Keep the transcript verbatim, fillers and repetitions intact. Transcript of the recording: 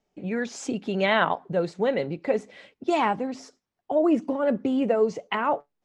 you're seeking out those women because, yeah, there's always going to be those outliers.